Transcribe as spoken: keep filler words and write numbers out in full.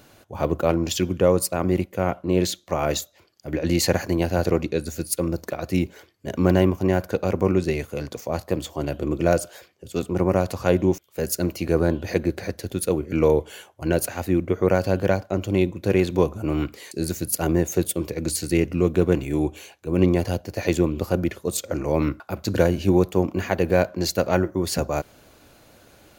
وهاب قال منستر قداوت أمريكا نيلز برايس أبلعلي سرحتنياتات روديئة زفتصم متقعتي مأمناي مخنيات كقربلو زي خيل طفعات كم سخونة بمقلاز تسوز مرمرات خايدو فتصمتي قبان بحق حتى تسوي له والناس صحفي ودحورات هاجرات أنتوني غوتريز بوغانم زفتصامه فتصم تعقص زيد لو قبانيو قبانياتات تتحيزهم بخبير قص علوم أبتقراي هيوتهم نحدقا نستقالعو سبات